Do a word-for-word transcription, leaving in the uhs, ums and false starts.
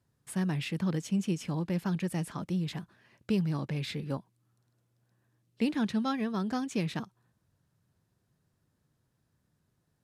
塞满石头的氢气球被放置在草地上，并没有被使用。林场承包人王刚介绍，